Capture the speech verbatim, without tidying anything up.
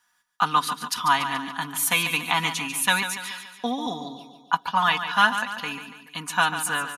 a lot of the time and, and saving energy. So it's all applied perfectly in terms of